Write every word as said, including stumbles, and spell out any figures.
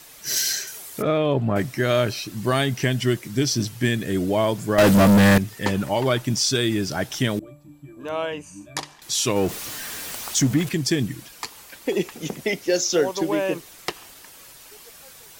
Oh my gosh, Brian Kendrick, this has been a wild ride, my man, and all I can say is I can't wait to hear it. Nice. So, to be continued. Yes, sir. To be con-